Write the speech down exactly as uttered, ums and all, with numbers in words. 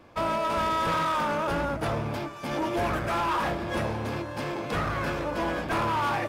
We wanna die! We wanna die!